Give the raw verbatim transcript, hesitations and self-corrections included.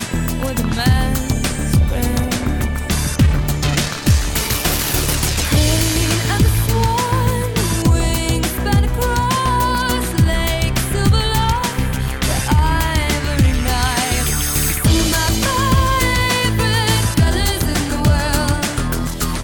with a man's friend. Pain and the swan, wings span across Lake Silverlock, the ivory night. See my favorite colors in the world,